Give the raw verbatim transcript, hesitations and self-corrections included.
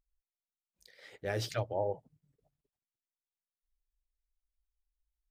Ja, ich glaube auch.